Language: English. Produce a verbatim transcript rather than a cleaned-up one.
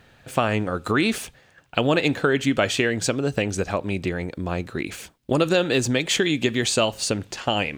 Our grief, I want to encourage you by sharing some of the things that helped me during my grief. One of them is make sure you give yourself some time.